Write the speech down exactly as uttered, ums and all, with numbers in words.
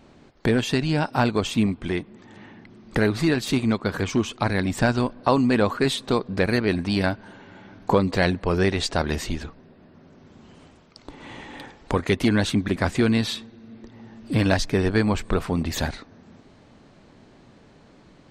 Pero sería algo simple reducir el signo que Jesús ha realizado a un mero gesto de rebeldía contra el poder establecido, porque tiene unas implicaciones en las que debemos profundizar.